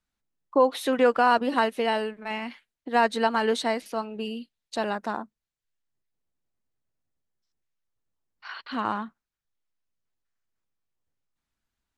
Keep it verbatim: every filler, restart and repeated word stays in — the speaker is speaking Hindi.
कोक स्टूडियो का अभी हाल फिलहाल में राजुला मालू शायद सॉन्ग भी चला था। हाँ।